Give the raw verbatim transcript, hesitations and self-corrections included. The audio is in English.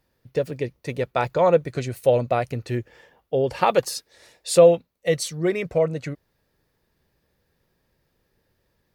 difficult get, to get back on it because you've fallen back into old habits. So it's really important that you